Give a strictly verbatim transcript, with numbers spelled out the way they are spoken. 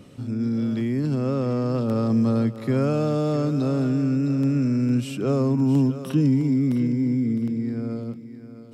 لها مكانا شرقيا.